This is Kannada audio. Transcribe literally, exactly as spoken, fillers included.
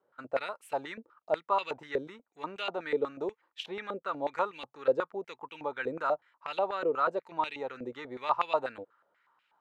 ನಂತರ ಸಲೀಂ ಅಲ್ಪಾವಧಿಯಲ್ಲಿ ಒಂದಾದ ಮೇಲೊಂದು ಶ್ರೀಮಂತ ಮೊಘಲ್ ಮತ್ತು ರಜಪೂತ ಕುಟುಂಬಗಳಿಂದ ಹಲವಾರು ರಾಜಕುಮಾರಿಯರೊಂದಿಗೆ ವಿವಾಹವಾದನು.